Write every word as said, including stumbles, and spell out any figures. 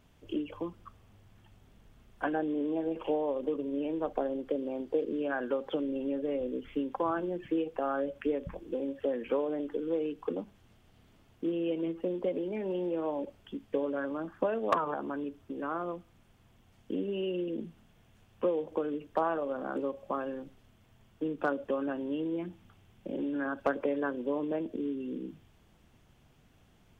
hijos. A la niña dejó durmiendo aparentemente y al otro niño de cinco años sí estaba despierto. Le encerró dentro del vehículo y en ese interín el niño quitó el arma de fuego, habrá manipulado y provocó el disparo, ¿verdad? Lo cual impactó a la niña en una parte del abdomen y